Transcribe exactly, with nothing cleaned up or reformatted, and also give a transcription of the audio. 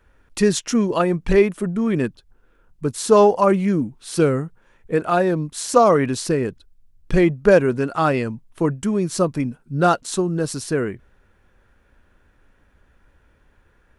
'Tis true I am paid for doing it, but so are you, sir, and I am sorry to say it, paid better than I am for doing something not so necessary.